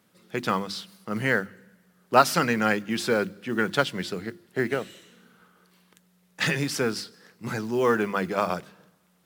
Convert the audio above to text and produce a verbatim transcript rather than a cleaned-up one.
Hey, Thomas, I'm here. Last Sunday night, you said you were going to touch me, so here, here you go. And he says, my Lord and my God.